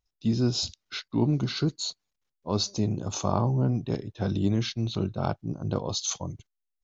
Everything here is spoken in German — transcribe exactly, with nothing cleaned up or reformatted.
Dieses Sturmgeschütz aus den Erfahrungen der italienischen Soldaten an der Ostfront.